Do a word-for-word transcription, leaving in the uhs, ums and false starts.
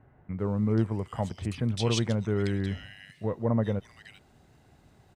the removal of competitions. What are we going to do? What, what am I going to